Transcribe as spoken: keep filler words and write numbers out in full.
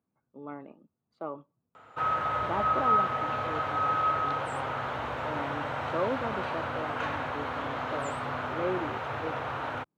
learning. So that's what I want to encourage you guys to think about. And those are the steps that I want to do for you. So ladies, if